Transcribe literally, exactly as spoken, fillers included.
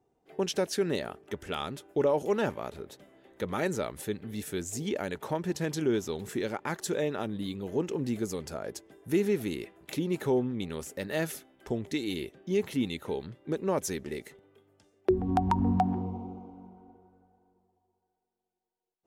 Und stationär, geplant oder auch unerwartet. Gemeinsam finden wir für Sie eine kompetente Lösung für Ihre aktuellen Anliegen rund um die Gesundheit. w w w punkt klinikum Bindestrich n f punkt d e Ihr Klinikum mit Nordseeblick.